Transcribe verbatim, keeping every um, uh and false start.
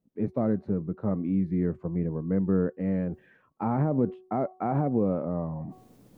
it started to become easier for me to remember. And I have a I, I have a um